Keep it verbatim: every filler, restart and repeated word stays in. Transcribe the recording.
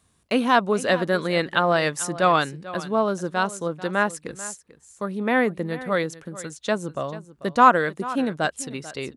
Ahab was evidently an ally of Sidon, as well as a vassal of Damascus, for he married the notorious princess Jezebel, the daughter of the king of that city-state.